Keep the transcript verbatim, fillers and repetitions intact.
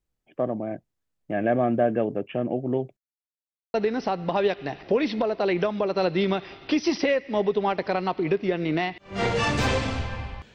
محترمه يعني يعني لعبه عندها جوده. تشان اوغلو දෙන සත්භාවයක් නැහැ. පොලිස් බලතල ඉඩම් බලතල දීම කිසිසේත්ම ඔබතුමාට කරන්න අපි ඉඩ තියන්නේ නැහැ.